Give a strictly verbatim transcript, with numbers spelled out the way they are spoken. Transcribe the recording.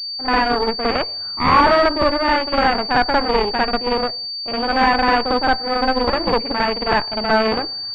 ഉൾപ്പെടെ ആറോളം തൊഴിലാളികളാണ് ചത്തവയിൽ കണ്ടെത്തിയത്. എങ്ങനെയാണ് ആൽക്കോ സപ്ലൈയുടെ വിവരം ലഭ്യമായിട്ടില്ല. എന്തായാലും